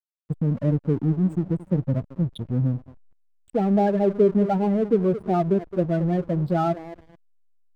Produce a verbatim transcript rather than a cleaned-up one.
से सरबराह कर चुके हैं। इस्लामाबाद हाईकोर्ट ने कहा है कि वो साबित गवर्नर पंजाब